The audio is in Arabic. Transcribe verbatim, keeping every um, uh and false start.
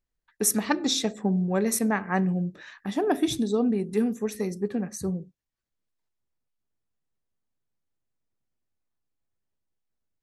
بس محدش شافهم ولا سمع عنهم، عشان مفيش نظام بيديهم فرصة يثبتوا نفسهم.